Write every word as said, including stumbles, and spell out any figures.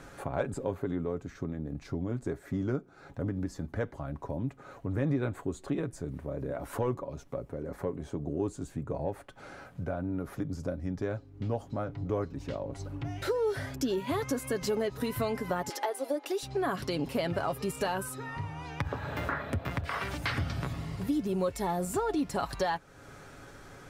verhaltensauffällige Leute schon in den Dschungel, sehr viele, damit ein bisschen Pep reinkommt. Und wenn die dann frustriert sind, weil der Erfolg ausbleibt, weil der Erfolg nicht so groß ist wie gehofft, dann flippen sie dann hinterher noch mal deutlicher aus. Puh, die härteste Dschungelprüfung wartet also wirklich nach dem Camp auf die Stars. Wie die Mutter, so die Tochter.